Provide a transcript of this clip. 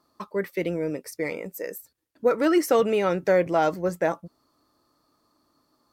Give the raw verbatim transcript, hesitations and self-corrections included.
awkward fitting room experiences. What really sold me on Third Love was the